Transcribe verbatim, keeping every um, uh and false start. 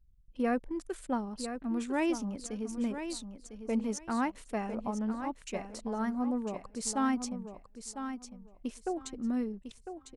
He opened the flask and was raising it to his lips when his eye fell on an object lying on the rock beside him. He thought it moved,